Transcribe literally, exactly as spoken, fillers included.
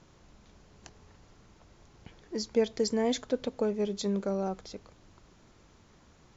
сбер ты знаешь кто такой virgin galactic